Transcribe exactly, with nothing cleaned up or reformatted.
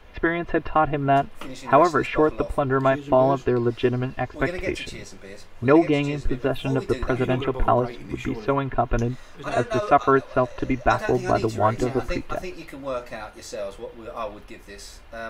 Experience had taught him that, however short the plunder might fall of their legitimate expectations, no gang in possession of the presidential palace would be so incompetent as to suffer itself to be baffled by the want of a pretext. I think you can work out yourselves what I would give this. Um,